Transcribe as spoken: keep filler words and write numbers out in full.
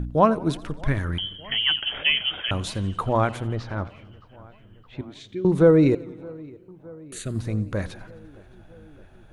While it was preparing, house and inquired for Miss Howard. She was still very ill. Something better.